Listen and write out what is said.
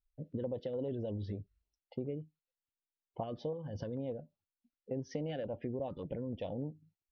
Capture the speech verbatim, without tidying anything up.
ਜਿਹੜਾ ਬੱਚਿਆਂ ਉਹਦੇ ਲਈ ਰਿਜ਼ਰਵ ਸੀ, ਠੀਕ ਹੈ ਜੀ। ਫਾਲਸੋ ਐਸਾ ਵੀ ਨਹੀਂ ਹੈਗਾ, il segnale raffigurato per enunciare un